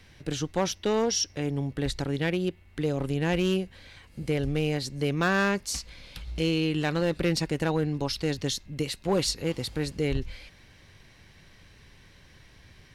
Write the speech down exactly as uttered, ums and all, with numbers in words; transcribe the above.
Pressupostos en un ple extraordinari, ple ordinari del mes de maig, eh, la nota de premsa que trauen vostès des, després, eh, després del